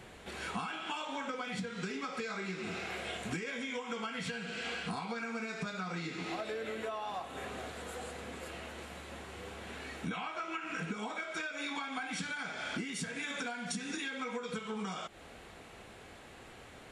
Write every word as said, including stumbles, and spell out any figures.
ആത്മാവ് കൊണ്ട് മനുഷ്യൻ ദൈവത്തെ അറിയുന്നു, ദേഹി കൊണ്ട് മനുഷ്യൻ അവനവനെ തന്നെ അറിയുന്നു. ലോകം ലോകത്തെ അറിയുവാൻ മനുഷ്യന് ഈ ശരീരത്തിൽ അഞ്ചിന്ദ്രിയങ്ങൾ കൊടുത്തിട്ടുണ്ട്.